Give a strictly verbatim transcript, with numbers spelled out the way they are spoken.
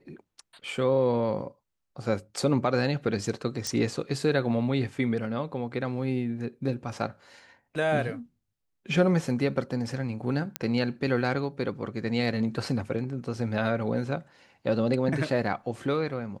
Yo, o sea, son un par de años, pero es cierto que sí, eso, eso era como muy efímero, ¿no? Como que era muy de- del pasar. Claro. Y yo no me sentía pertenecer a ninguna, tenía el pelo largo, pero porque tenía granitos en la frente, entonces me daba vergüenza. Y automáticamente ya era o flogger o emo.